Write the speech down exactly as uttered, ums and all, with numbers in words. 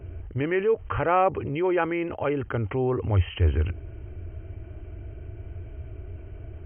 مےٚ میلیو خراب نیویامین آیل کنٹرول مویسچرایزر۔